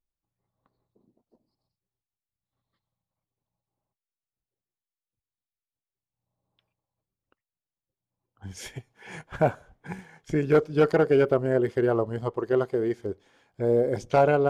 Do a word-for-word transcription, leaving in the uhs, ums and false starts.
Sí, sí, yo, yo creo que yo también elegiría lo mismo, porque es lo que dices. Eh, estar al